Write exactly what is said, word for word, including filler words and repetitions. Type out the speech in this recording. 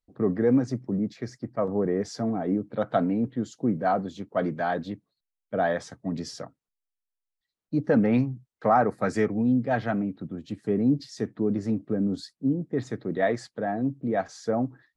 programas e políticas que favoreçam aí o tratamento e os cuidados de qualidade para essa condição. E também, claro, fazer o engajamento dos diferentes setores em planos intersetoriais para ampliação